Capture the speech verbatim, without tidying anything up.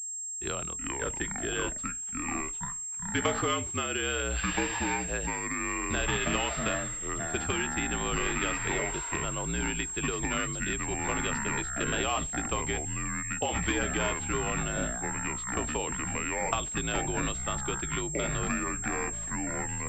Det gör jag nog. Jag tycker... Jag tycker... Det var skönt när, det var skönt när, när det la sig. För förr i tiden var det ganska jobbigt. Men, och nu är det lite lugnare, men det är fortfarande ganska mycket. Men jag har alltid tagit omvägar från, från folk. Alltid när jag går någonstans, går till Globen och